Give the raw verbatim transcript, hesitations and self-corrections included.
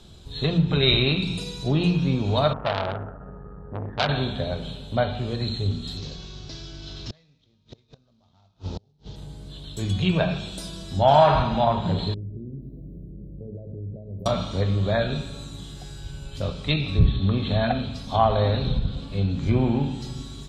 Simply, we the worker and servitors must be very sincere. Then Chaitanya Mahaprabhu will give us more and more facilities so that we can work very well. So keep this mission always in view